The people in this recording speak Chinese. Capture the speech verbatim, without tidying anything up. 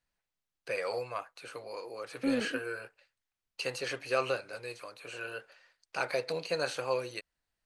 北欧嘛，就是我我这边嗯是天气是比较冷的那种，就是大概冬天的时候也。